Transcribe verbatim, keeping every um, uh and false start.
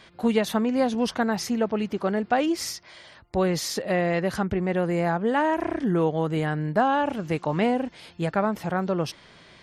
cuyas familias buscan asilo político en el país, pues eh, dejan primero de hablar, luego de andar, de comer y acaban cerrando los